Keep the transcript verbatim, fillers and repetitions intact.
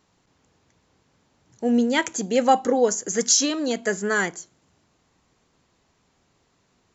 у меня к тебе вопрос зачем мне это знать